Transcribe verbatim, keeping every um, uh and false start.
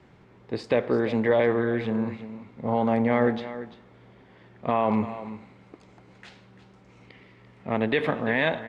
the steppers and drivers and the whole nine yards. Um, on a different rant,